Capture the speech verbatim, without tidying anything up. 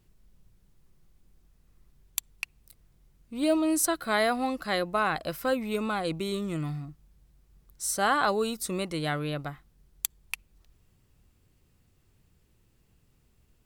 Wiem nsakrae ho nkaeba a ɛfa wiem a ɛbɛyɛ nwunu ho. Saa awo yi tumi de yare ba.